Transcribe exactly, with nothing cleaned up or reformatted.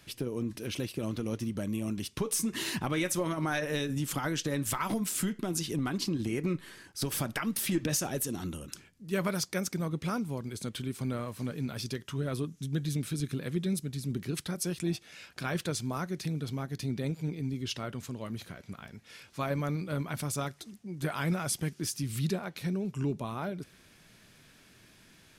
und äh, schlecht gelaunte Leute, die bei Neonlicht putzen. Aber jetzt wollen wir mal äh, die Frage stellen, warum fühlt man sich in manchen Läden so verdammt viel besser als in anderen? Ja, weil das ganz genau geplant worden ist natürlich von der von der Innenarchitektur her. Also mit diesem Physical Evidence, mit diesem Begriff tatsächlich, greift das Marketing und das Marketingdenken in die Gestaltung von Räumlichkeiten ein. Weil man ähm, einfach sagt, der eine Aspekt ist die Wiedererkennung global.